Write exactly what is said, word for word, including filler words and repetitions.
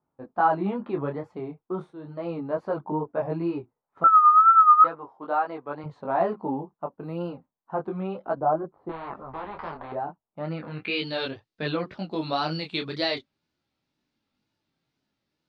तालीम की वजह से उस नई नस्ल को पहली जब खुदा ने बने इसराइल को अपनी हतमी अदालत से बरी कर दिया, यानी उनके नर पेलोठों को मारने के बजाय